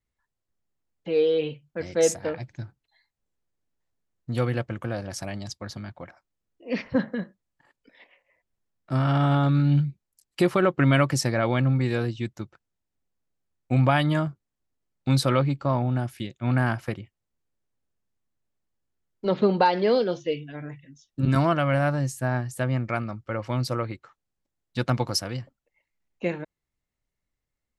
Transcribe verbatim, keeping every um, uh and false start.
Sí, perfecto. Exacto. Yo vi la película de las arañas, por eso me acuerdo. Am, ¿qué fue lo primero que se grabó en un video de YouTube? ¿Un baño, un zoológico o una, fie- una feria? ¿No fue un baño? No sé, la verdad es que no sé. No, la verdad está, está bien random, pero fue un zoológico. Yo tampoco sabía. Qué raro.